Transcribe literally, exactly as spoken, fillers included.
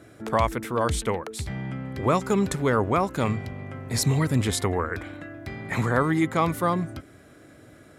Profit for our stores. Welcome to where welcome is more than just a word. And wherever you come from,